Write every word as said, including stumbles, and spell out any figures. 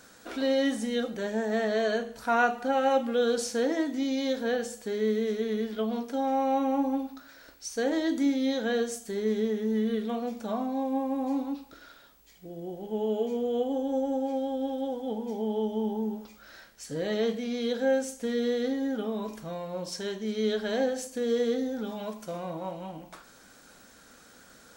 Plaisir d'être à table, c'est d'y rester longtemps, c'est d'y rester longtemps. Oh, c'est d'y rester longtemps, c'est d'y rester longtemps.